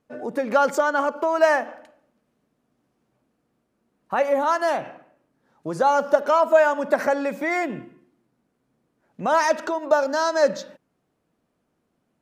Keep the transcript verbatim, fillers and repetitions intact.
وتلقى لسانه هالطولة. هاي إهانة. وزارة الثقافة يا متخلفين، ما عندكم برنامج